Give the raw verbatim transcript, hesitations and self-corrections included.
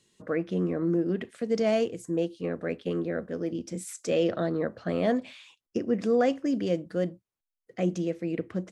breaking your mood for the day. It's making or breaking your ability to stay on your plan. It would likely be a good idea for you to put